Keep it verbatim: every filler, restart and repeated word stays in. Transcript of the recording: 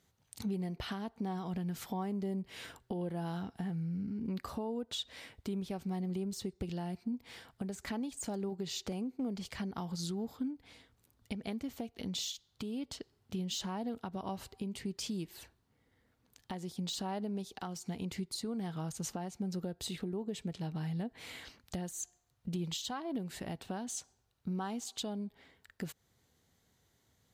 wie einen Partner oder eine Freundin oder ähm, einen Coach, die mich auf meinem Lebensweg begleiten. Und das kann ich zwar logisch denken und ich kann auch suchen, im Endeffekt entsteht die Entscheidung aber oft intuitiv. Also ich entscheide mich aus einer Intuition heraus, das weiß man sogar psychologisch mittlerweile, dass die Entscheidung für etwas meist schon